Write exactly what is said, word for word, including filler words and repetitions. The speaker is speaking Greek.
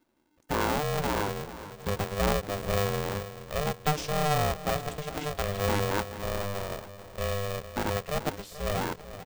τα όνειρα των παιδιών του δεν είναι τόσο βάζοντας τους πίσω τα λεφτά. Παρά την αποτυχία